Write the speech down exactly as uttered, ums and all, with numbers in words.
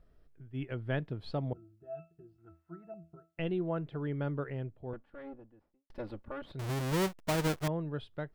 the event of someone's death is the freedom for anyone to remember and portray the deceased as a person who lived by their own respective